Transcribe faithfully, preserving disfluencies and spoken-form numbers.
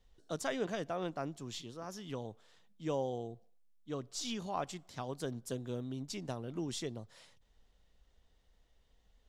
呃，蔡英文开始担任党主席的时候，他是有有有计划去调整整个民进党的路线哦。